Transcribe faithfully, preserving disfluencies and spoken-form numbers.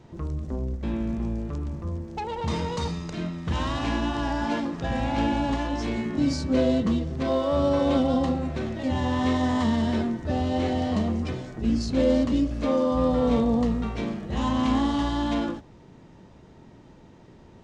This way before, I've been this way before.